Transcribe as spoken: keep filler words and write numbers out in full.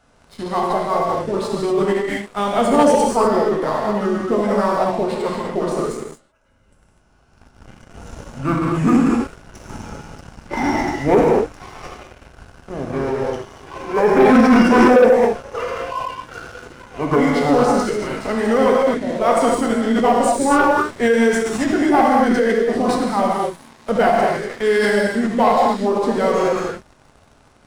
to have to have, of course, stability, um, as well as cardio workout when you're going around on course different courses. Each course is different. I mean, you know, that's what's been neat about the sport is you can be having a good day, the horse can have a bad day, and you watch them work together.